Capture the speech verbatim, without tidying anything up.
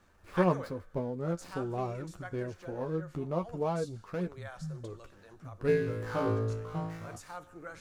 Proms of bonus for life, therefore, do not widen crate, but bring the colors contrast.